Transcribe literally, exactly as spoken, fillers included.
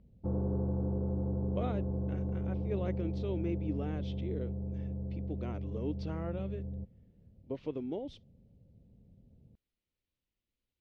But I, I feel like until maybe last year, people got a little tired of it. But for the most